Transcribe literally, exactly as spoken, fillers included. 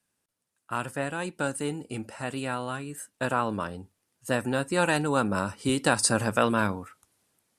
Arferai Byddin Imperialaidd yr Almaen ddefnyddio'r enw yma hyd at y Rhyfel Mawr.